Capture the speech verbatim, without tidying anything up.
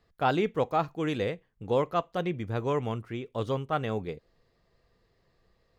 কালি প্ৰকাশ কৰিলে গড়কাপ্তানী বিভাগৰ মন্ত্ৰী অজন্তা নেওগে